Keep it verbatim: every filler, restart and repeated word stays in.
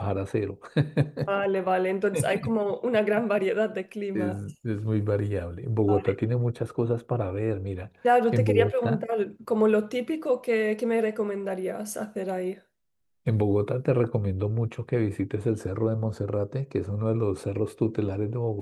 bajar a cero. Vale, vale. Entonces hay como una gran variedad de Es, climas. es muy variable. Bogotá Vale. tiene muchas cosas para ver. Mira, Claro, te en quería Bogotá, preguntar, como lo típico que, que me recomendarías hacer ahí. en Bogotá te recomiendo mucho que visites el Cerro de Monserrate, que es uno de los cerros tutelares de Bogotá.